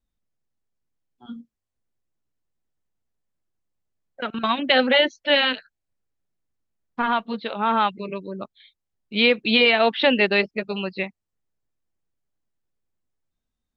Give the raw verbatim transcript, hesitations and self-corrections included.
हाँ। तो mount Everest. हाँ हाँ पूछो, हाँ हाँ बोलो बोलो। ये ये ऑप्शन दे दो इसके तुम मुझे।